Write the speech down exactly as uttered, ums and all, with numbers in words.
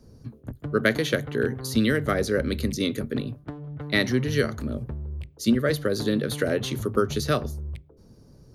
Rebecca Schechter, Senior Advisor at McKinsey and Company. Andrew DiGiacomo, Senior Vice President of Strategy for Birches Health.